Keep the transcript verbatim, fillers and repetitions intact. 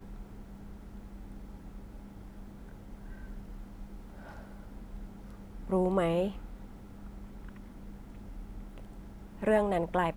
รู้ไหมเรื่องนั้นกลาย